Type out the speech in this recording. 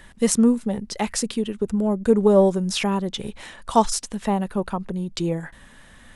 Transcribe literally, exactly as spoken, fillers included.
This movement, executed with more goodwill than strategy, cost the Fanaco Company dear.